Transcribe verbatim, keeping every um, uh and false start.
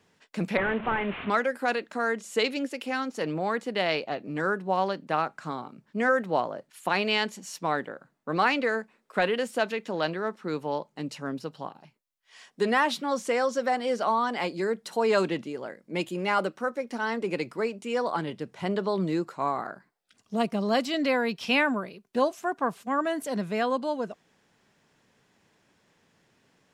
Compare and find smarter credit cards, savings accounts, and more today at nerd wallet dot com. NerdWallet. Finance smarter. Reminder, credit is subject to lender approval and terms apply. The national sales event is on at your Toyota dealer, making now the perfect time to get a great deal on a dependable new car. Like a legendary Camry, built for performance and available with